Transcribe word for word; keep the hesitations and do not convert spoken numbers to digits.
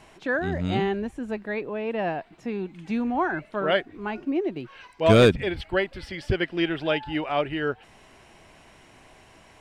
Mm-hmm. And this is a great way to, to do more for right. my community. Well, Good. It, it's great to see civic leaders like you out here